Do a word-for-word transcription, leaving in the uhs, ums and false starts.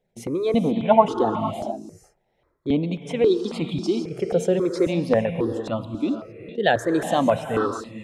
Senin yeni bölümüne hoş geldiniz. Yenilikçi ve ilgi çekici iki tasarım içeriği üzerine konuşacağız bugün. Dilersen ilk sen başlayalım.